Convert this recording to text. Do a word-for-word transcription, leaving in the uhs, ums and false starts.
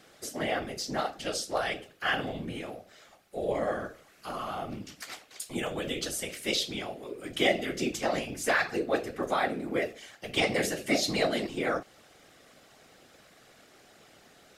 Slam, it's not just like animal meal or, um, you know, where they just say fish meal. Again, they're detailing exactly what they're providing you with. Again, there's a fish meal in here.